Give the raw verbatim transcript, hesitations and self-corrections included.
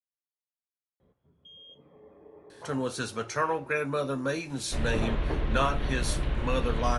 Was his maternal grandmother Maiden's name, not his mother